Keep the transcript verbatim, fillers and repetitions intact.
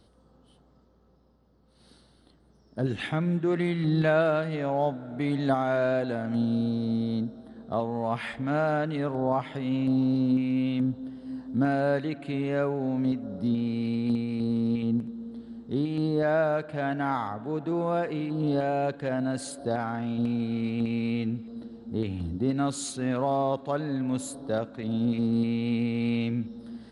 الحمد لله رب العالمين الرحمن الرحيم مالك يوم الدين إياك نعبد وإياك نستعين اهدنا الصراط المستقيم